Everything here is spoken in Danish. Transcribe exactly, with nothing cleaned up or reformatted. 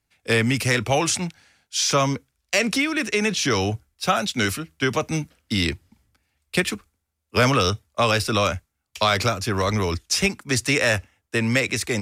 Uh, Michael Poulsen, som angiveligt ind et show tager en snøffel, dypper den i ketchup, remoulade og ristet løg, og er klar til rock'n'roll. Tænk, hvis det er den magiske